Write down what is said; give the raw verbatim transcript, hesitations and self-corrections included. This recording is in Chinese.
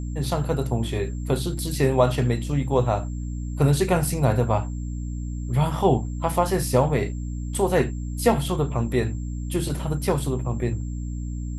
上课的同学，可是之前完全没注意过他，可能是刚新来的吧。然后他发现小美坐在教授的旁边，就是他的教授的旁边。